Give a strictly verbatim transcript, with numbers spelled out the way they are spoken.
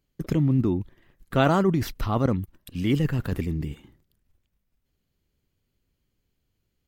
చిత్రం ముందు కరాలుడి స్థావరం లీలగా కదిలింది.